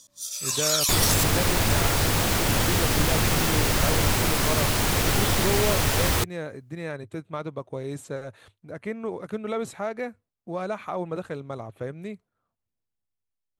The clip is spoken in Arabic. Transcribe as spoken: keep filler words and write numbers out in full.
وده في بص جوه تلاقي الدنيا الدنيا يعني ابتدت معاه تبقى كويسه. اكنه اكنه لابس حاجه وقلعها اول ما دخل الملعب، فاهمني؟